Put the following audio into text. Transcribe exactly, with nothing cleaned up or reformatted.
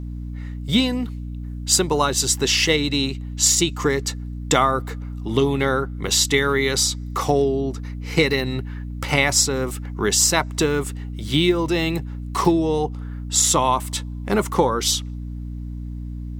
Yin symbolizes the shady, secret, dark, lunar, mysterious, cold, hidden, passive, receptive, yielding, cool, soft, and of course,